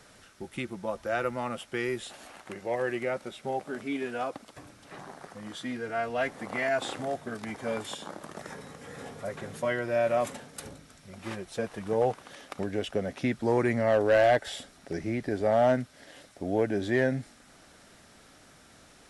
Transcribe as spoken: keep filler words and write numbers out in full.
We'll keep about that amount of space. We've already got the smoker heated up. And you see that I like the gas smoker because I can fire that up and get it set to go. We're just going to keep loading our racks. The heat is on, the wood is in.